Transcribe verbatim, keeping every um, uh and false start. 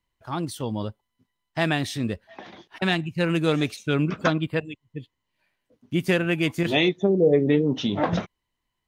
Hangisi olmalı? Hemen şimdi. Hemen gitarını görmek istiyorum. Lütfen gitarını getir. Gitarını getir. Neyi söyleyebilirim ki?